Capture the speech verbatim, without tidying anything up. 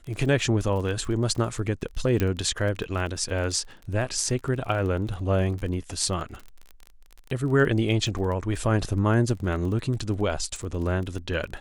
In connection with all this, we must not forget that Plato described Atlantis as that sacred island lying beneath the sun. Everywhere in the ancient world we find the minds of men looking to the west for the land of the dead.